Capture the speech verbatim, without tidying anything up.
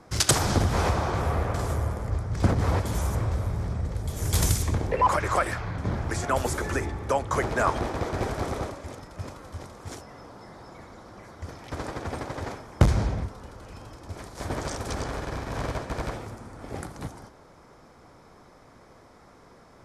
Quiet, quiet. Mission almost complete. Don't quit now.